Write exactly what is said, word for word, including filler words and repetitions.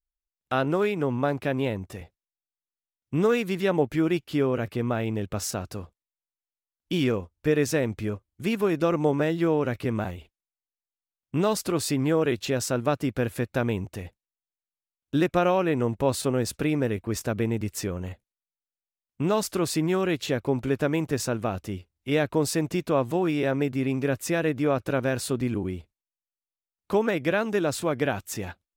A noi non manca niente. Noi viviamo più ricchi ora che mai nel passato. Io, per esempio, vivo e dormo meglio ora che mai. Nostro Signore ci ha salvati perfettamente. Le parole non possono esprimere questa benedizione. Nostro Signore ci ha completamente salvati, e ha consentito a voi e a me di ringraziare Dio attraverso di Lui. Com'è grande la sua grazia!